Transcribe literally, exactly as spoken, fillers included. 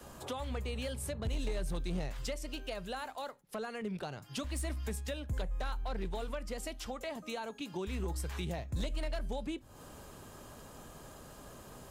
Strong material से बनी layers होती हैं, जैसे कि केवलार और फलाना ढिमकाना, जो कि सिर्फ पिस्टल, कट्टा और रिवॉल्वर जैसे छोटे हथियारों की गोली रोक सकती है। लेकिन अगर वो भी